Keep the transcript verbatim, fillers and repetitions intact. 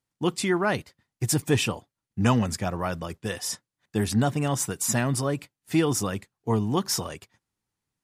Look to your right. It's official. No one's got a ride like this. There's nothing else that sounds like, feels like, or looks like